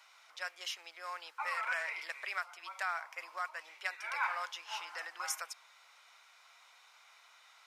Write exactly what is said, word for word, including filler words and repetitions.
Già dieci milioni per la prima attività che riguarda gli impianti tecnologici delle due stazioni.